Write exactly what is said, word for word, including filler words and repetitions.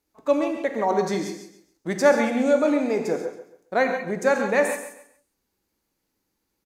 upcoming technologies which are renewable in nature, right, which are less